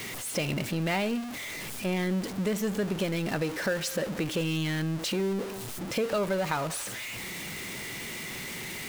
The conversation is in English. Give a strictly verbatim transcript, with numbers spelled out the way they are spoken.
Stain if you may. And this is the beginning of a curse that began to take over the house.